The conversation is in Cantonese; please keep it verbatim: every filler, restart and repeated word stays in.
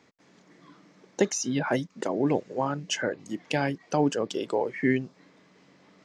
的士喺九龍灣長業街兜左幾個圈